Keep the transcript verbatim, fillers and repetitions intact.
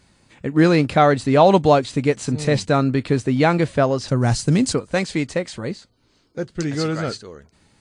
It really encouraged the older blokes to get some mm. tests done because the younger fellas harassed them into it. Thanks for your text, Reese. That's pretty That's good, a isn't great it? Story.